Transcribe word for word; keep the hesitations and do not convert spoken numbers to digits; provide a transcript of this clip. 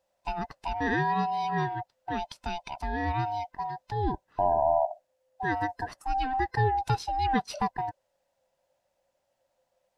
で、僕多分ウーロニーは行きたいけど、ウーロニー来ると、まあなんか普通にお腹を満たしには近くなる。